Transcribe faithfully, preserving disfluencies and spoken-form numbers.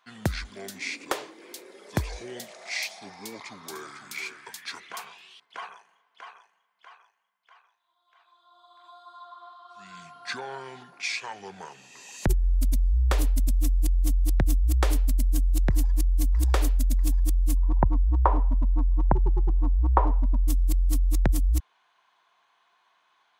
monster that haunts the waterways of Japan. The giant salamander.